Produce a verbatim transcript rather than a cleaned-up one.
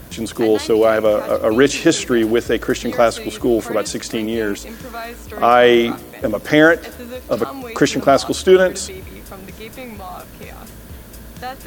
School, so I have a, a rich history with a Christian classical school for about sixteen years. I am a parent of a Christian classical student.